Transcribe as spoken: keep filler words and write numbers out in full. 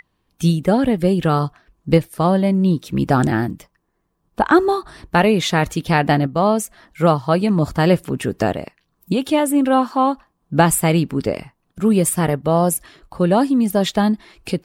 دیدار وی را به فال نیک می دانند. و اما برای شرطی کردن باز راه‌های مختلف وجود داره. یکی از این راه‌ها بصری بوده. روی سر باز کلاهی می‌ذاشتن که